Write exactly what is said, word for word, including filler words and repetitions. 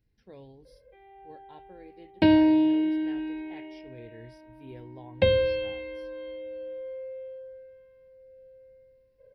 Controls were operated by nose-mounted actuators via long pushrods.